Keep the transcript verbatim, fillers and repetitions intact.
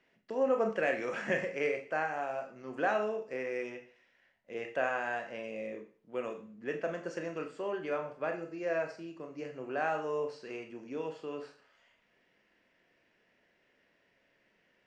Todo lo contrario, eh, está nublado, eh, está, eh, bueno, lentamente saliendo el sol, llevamos varios días así con días nublados, eh, lluviosos.